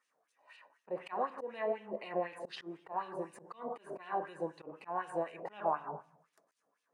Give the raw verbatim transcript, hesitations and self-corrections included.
Pro ch'ei come aunc era el seschluitaus enzacontas baudas entuorn casa e plevain.